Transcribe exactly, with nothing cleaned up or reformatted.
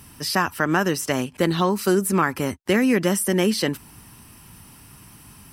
shop for Mother's Day, then Whole Foods Market. They're your destination